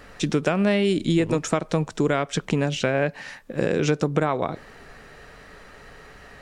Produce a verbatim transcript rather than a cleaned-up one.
dodanej i jedną mhm. czwartą, która przeklina, że, że to brała.